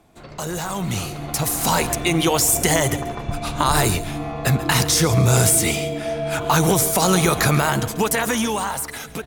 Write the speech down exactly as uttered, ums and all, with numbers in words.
Allow me to fight in your stead. I am at your mercy. I will follow your command, whatever you ask, but...